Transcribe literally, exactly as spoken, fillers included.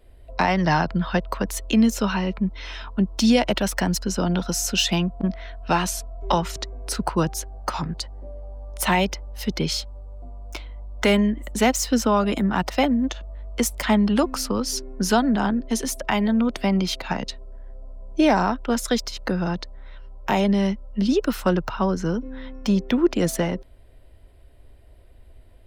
einladen, heute kurz innezuhalten und dir etwas ganz Besonderes zu schenken, was oft zu kurz kommt. Zeit für dich. Denn Selbstfürsorge im Advent ist kein Luxus, sondern es ist eine Notwendigkeit. Ja, du hast richtig gehört. Eine liebevolle Pause, die du dir selbst